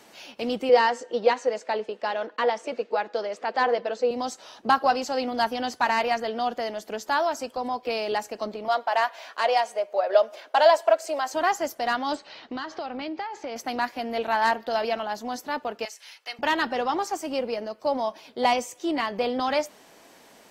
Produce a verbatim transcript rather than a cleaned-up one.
emitidas y ya se descalificaron a las siete y cuarto de esta tarde, pero seguimos bajo aviso de inundaciones para áreas del norte de nuestro estado, así como que las que continúan para áreas de pueblo. Para las próximas horas esperamos más tormentas. Esta imagen del radar todavía no las muestra porque es temprana, pero vamos a seguir viendo cómo la esquina del noreste